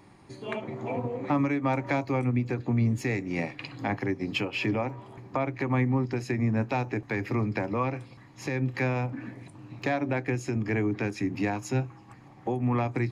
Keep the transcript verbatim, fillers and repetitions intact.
Am remarcat o anumită cumințenie a credincioșilor, parcă mai multă seninătate pe fruntea lor, semn că, chiar dacă sunt greutăți în viață, omul apreciază